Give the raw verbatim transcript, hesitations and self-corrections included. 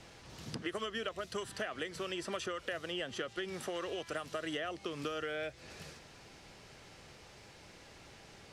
Vi kommer att bjuda på en tuff tävling, så ni som har kört även i Enköping får återhämta rejält under